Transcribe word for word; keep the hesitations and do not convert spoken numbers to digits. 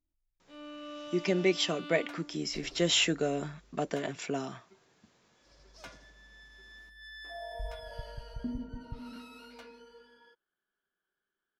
You can bake shortbread cookies with just sugar, butter and flour.